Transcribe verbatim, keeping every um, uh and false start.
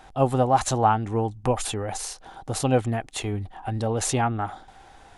Over the latter land ruled Butirus, the son of Neptune, and Delysiana.